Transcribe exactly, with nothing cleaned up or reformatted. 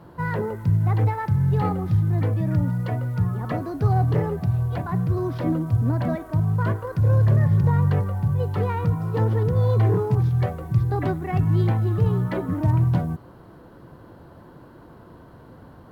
Тогда во всем уж разберусь. Я буду добрым и послушным, но только папу трудно ждать, ведь я им все же не игрушка, чтобы в родителей играть.